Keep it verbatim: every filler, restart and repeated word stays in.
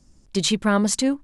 Did she promise to?